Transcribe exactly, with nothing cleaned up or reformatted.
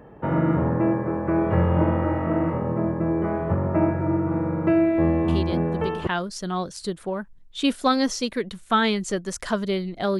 Hated the big house and all it stood for. She flung a secret defiance at this coveted and elegant